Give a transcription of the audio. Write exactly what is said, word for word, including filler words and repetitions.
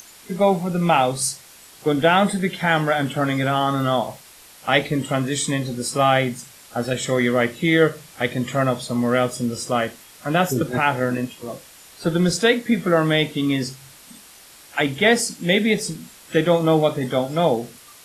to go for the mouse, going down to the camera and turning it on and off. I can transition into the slides as I show you right here. I can turn up somewhere else in the slide. And that's the pattern interrupt. So the mistake people are making is, I guess maybe it's they don't know what they don't know.